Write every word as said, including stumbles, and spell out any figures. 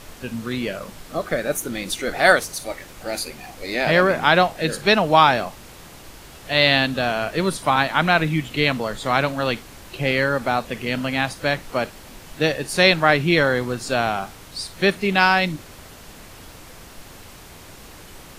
than Rio. Okay, that's the main strip. Harris is fucking depressing now. But yeah, Harris, I, mean, I don't. It's been a while, and uh, it was fine. I'm not a huge gambler, so I don't really care about the gambling aspect. But th it's saying right here it was uh, fifty-nine.